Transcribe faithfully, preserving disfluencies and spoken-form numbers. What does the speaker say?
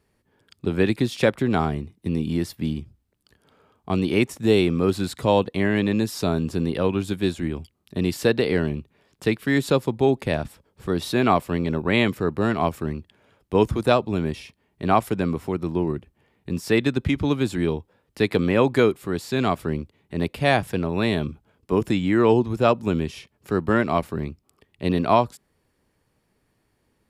Leviticus chapter nine in the E S V. On the eighth day Moses called Aaron and his sons and the elders of Israel, and he said to Aaron, Take for yourself a bull calf for a sin offering and a ram for a burnt offering, both without blemish, and offer them before the Lord. And say to the people of Israel, Take a male goat for a sin offering, and a calf and a lamb, both a year old without blemish, for a burnt offering, and an ox